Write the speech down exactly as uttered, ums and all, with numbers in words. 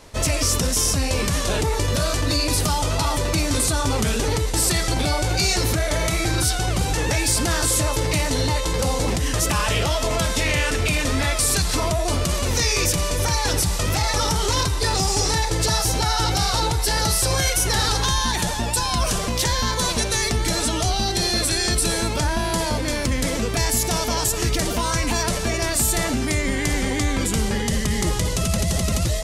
Taste the same, let the leaves fall off in the summer and sip the glow in flames. Race myself and let go, start it over again in Mexico. These friends, they don't love you, they just love the hotel suites. Now I don't care what you think, as long as it's about me. The best of us can find happiness in misery.